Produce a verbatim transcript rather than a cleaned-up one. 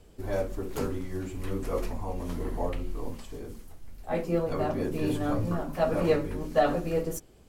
had for thirty years and moved to Oklahoma and go to Bartlesville instead. Ideally, that, that would be, be no, no, that would that be would a be. that would be a dis-